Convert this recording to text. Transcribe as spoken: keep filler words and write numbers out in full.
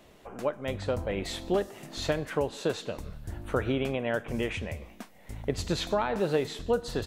What makes up a split central system for heating and air conditioning? It's described as a split system